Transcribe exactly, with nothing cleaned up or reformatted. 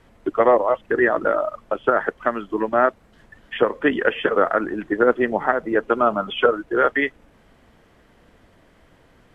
بقرار عسكري على مساحة خمس ظلمات شرقي الشارع الالتفافي، محاذية تماما للشارع الالتفافي،